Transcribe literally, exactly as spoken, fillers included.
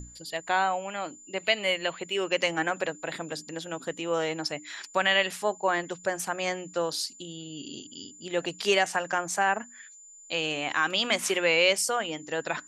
O sea, cada uno, depende del objetivo que tenga, ¿no? Pero, por ejemplo, si tienes un objetivo de, no sé, poner el foco en tus pensamientos y, y, y lo que quieras alcanzar, eh, a mí me sirve eso y entre otras